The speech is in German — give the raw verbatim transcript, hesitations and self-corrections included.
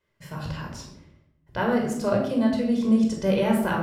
hat. Dabei ist Tolkien natürlich nicht der erste